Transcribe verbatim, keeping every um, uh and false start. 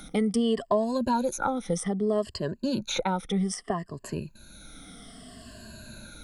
Indeed, all about its office had loved him, each after his faculty.